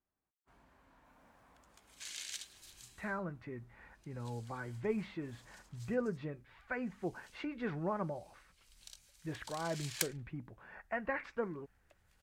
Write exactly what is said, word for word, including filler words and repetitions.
talented, you know, vivacious, diligent, faithful. She just run them off, describing certain people. And that's the